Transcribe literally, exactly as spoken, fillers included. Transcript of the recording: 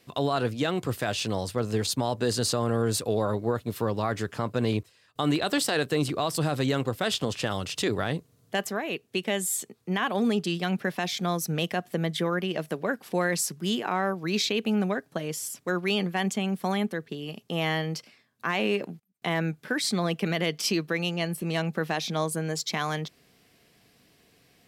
a lot of young professionals, whether they're small business owners or working for a larger company. On the other side of things, you also have a young professionals challenge too, right? That's right, because not only do young professionals make up the majority of the workforce, we are reshaping the workplace. We're reinventing philanthropy, and I am personally committed to bringing in some young professionals in this challenge.